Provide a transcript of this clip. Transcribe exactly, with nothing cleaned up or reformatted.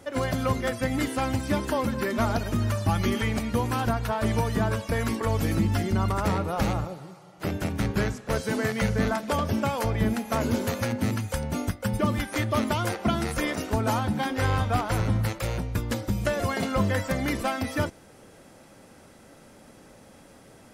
Pero enloquecen mis ansias por llegar a mi lindo Maracay, voy al templo de mi china amada. Después de venir de la costa oriental, yo visito San Francisco la Cañada. Pero enloquecen mis ansias